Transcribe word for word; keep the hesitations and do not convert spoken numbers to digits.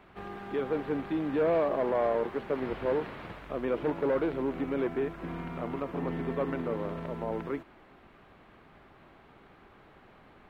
I estem sentint ja a l'Orquestra Mirasol, a Mirasol Colores, a l'últim L P, amb una formació totalment nova, amb el Rick